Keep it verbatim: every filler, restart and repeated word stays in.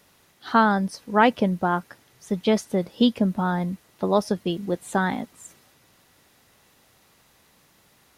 Hans Reichenbach suggested he combine philosophy with science.